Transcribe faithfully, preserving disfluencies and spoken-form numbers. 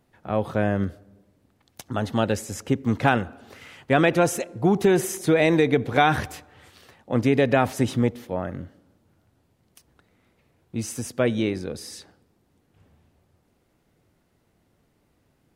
auch ähm, manchmal, dass das kippen kann. Wir haben etwas Gutes zu Ende gebracht und jeder darf sich mitfreuen. Wie ist es bei Jesus?